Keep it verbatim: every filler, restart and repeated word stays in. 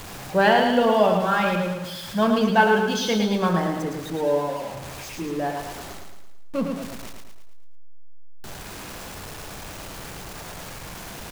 quello ormai non mi sbalordisce minimamente il suo stile.